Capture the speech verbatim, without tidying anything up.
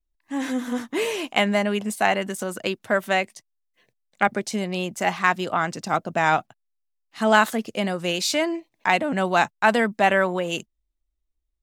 And then we decided this was a perfect opportunity to have you on to talk about halachic innovation. I don't know what other better way